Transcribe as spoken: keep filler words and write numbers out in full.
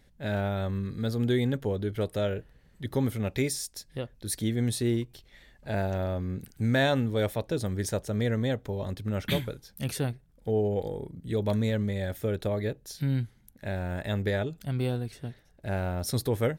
Um, men som du är inne på, du pratar, du kommer från artist, ja. Du skriver musik, um, men vad jag fattar som vill satsa mer och mer på entreprenörskapet. Exakt. Och jobba mer med företaget, mm. uh, N B L. N B L, exakt. Uh, som står för?